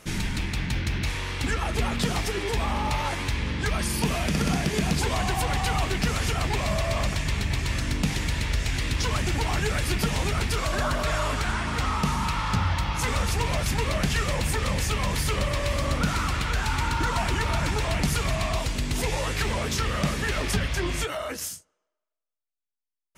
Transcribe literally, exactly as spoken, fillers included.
You're the guilty one. You're sleeping, you're trying to find out the good and love. Trying to find it until the day. This must make you feel so sad. I am myself for contributing to this.